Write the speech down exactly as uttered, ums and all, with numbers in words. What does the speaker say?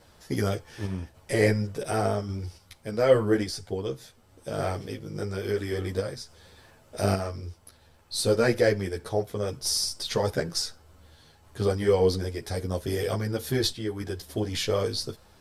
you know, mm. and um, and they were really supportive, um, even in the early early days. Um, so they gave me the confidence to try things, because I knew I wasn't going to get taken off air. I mean, the first year we did forty shows. The